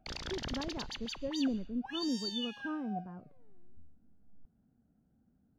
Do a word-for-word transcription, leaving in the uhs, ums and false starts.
Pick right up this very minute and tell me what you were crying about.